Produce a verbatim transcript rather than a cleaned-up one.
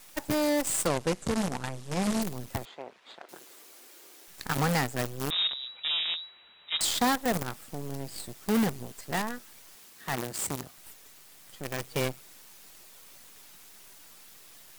ثابت معین منتشر می شود. اما نظریه شر مفهوم سکون مطلق خلاصی یافت، چرا که